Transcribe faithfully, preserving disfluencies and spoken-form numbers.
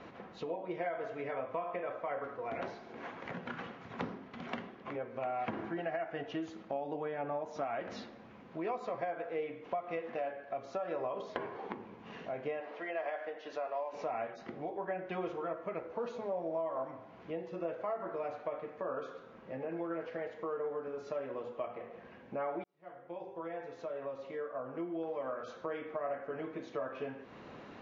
So what we have is we have a bucket of fiberglass. We have uh, three and a half inches all the way on all sides. We also have a bucket that of cellulose. Again, three and a half inches on all sides. What we're going to do is we're going to put a personal alarm into the fiberglass bucket first, and then we're going to transfer it over to the cellulose bucket. Now we have both brands of cellulose here, our New Wool or our spray product for new construction.